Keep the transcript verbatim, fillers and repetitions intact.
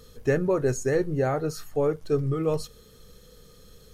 Dezember desselben Jahres folgte Müllers